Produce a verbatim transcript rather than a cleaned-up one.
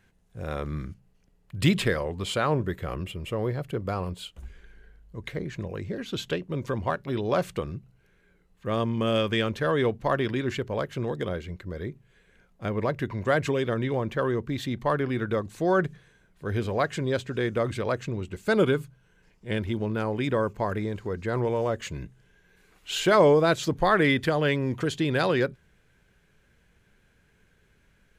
um, detailed the sound becomes, and so we have to balance occasionally. Here's a statement from Hartley Lefton from uh, the Ontario Party Leadership Election Organizing Committee. I would like to congratulate our new Ontario P C party leader, Doug Ford, for his election yesterday. Doug's election was definitive, and he will now lead our party into a general election. So that's the party telling Christine Elliott